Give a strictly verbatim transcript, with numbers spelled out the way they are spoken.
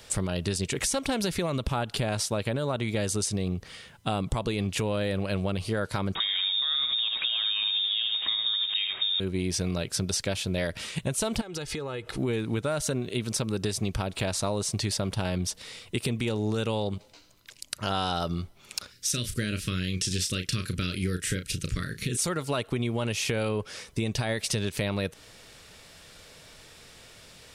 from my Disney trip. Sometimes I feel on the podcast, like I know a lot of you guys listening um, probably enjoy and, and want to hear our commentary movies and like some discussion there. And sometimes I feel like with, with us and even some of the Disney podcasts I'll listen to sometimes, it can be a little um, self-gratifying to just like talk about your trip to the park. It's sort of like when you want to show the entire extended family at